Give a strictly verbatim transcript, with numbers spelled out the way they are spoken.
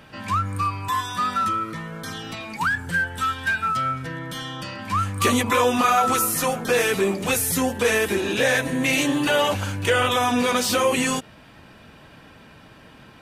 Can you blow my whistle, baby, whistle, baby, let me know. Girl, I'm gonna show you